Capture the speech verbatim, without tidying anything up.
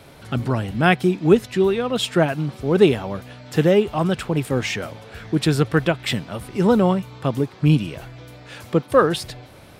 I'm Brian Mackey with Juliana Stratton for The Hour, today on The twenty-first Show, which is a production of Illinois Public Media. But first,